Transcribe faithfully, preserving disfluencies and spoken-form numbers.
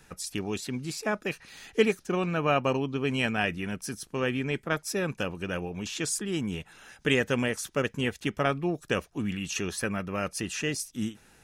двадцать восемь десятых, электронного оборудования на одиннадцать целых пять десятых процента в годовом исчислении. При этом экспорт нефтепродуктов увеличился на двадцать шесть целых